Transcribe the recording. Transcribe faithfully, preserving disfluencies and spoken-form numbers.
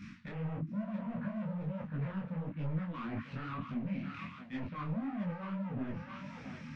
And what comes with this has happened in your life throughout the week. And so I really wanted this